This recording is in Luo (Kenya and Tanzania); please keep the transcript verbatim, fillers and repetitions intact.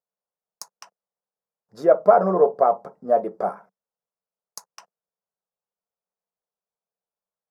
Ji apar noloro pap nyadipar.